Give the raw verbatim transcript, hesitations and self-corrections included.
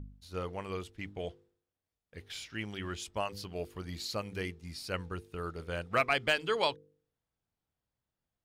is uh, one of those people extremely responsible for the Sunday, December third event. Rabbi Bender, welcome.